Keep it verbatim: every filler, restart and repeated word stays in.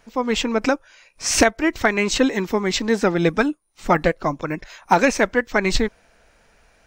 information मतलब separate financial information is available for that component. अगर separate financial